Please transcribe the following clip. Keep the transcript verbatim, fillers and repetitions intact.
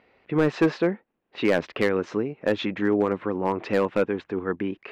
"To my sister?" she asked carelessly, as she drew one of her long tail feathers through her beak.